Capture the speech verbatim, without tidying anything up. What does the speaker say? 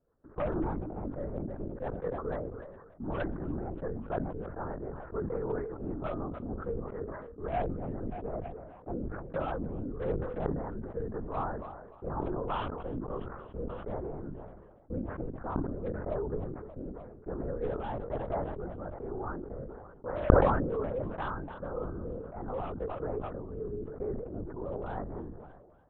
And a lot of the great really fit into a life.